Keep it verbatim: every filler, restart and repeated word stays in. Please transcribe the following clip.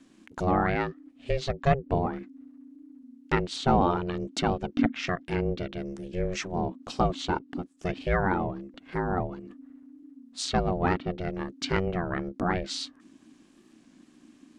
Gloria, he's a good boy. And so on until the picture ended in the usual close-up of the hero and heroine, silhouetted in a tender embrace.